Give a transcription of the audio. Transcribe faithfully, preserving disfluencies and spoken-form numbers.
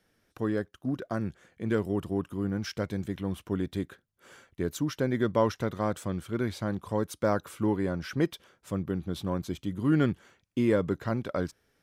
Projekt gut an in der rot-rot-grünen Stadtentwicklungspolitik. Der zuständige Baustadtrat von Friedrichshain-Kreuzberg, Florian Schmidt von Bündnis neunzig Die Grünen, eher bekannt als